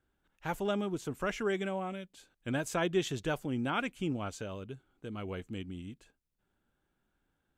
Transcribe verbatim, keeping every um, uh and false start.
Half a lemon with some fresh oregano on it. And that side dish is definitely not a quinoa salad that my wife made me eat.